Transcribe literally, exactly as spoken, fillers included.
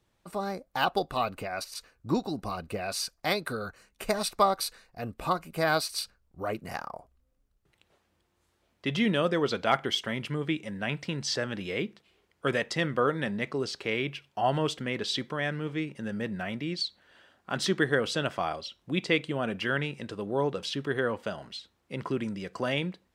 Spotify, Apple Podcasts, Google Podcasts, Anchor, CastBox, and Pocket Casts right now. Did you know there was a Doctor Strange movie in nineteen seventy-eight? Or that Tim Burton and Nicolas Cage almost made a Superman movie in the mid nineties? On Superhero Cinephiles, we take you on a journey into the world of superhero films, including the acclaimed,